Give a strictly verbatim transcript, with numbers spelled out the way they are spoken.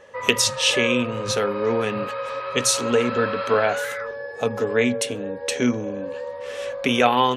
Its chains are ruin, its labored breath a grating tune. Beyond